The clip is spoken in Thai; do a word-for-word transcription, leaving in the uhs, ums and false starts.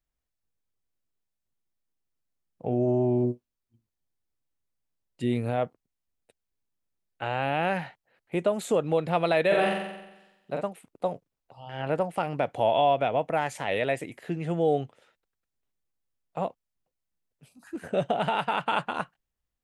โอ้จริงครับอ่าพี่ต้องสวดมนต์ทำอะไรได้ไหมแล้วต้องต้องอ่าแล้วต้องฟังแบบผอแบบว่าปราศัยอะไรสักอีกครึ่งชั่วโมงเอ้า